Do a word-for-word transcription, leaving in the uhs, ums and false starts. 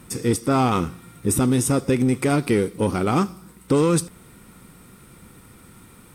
esta, esta mesa técnica que ojalá todo esto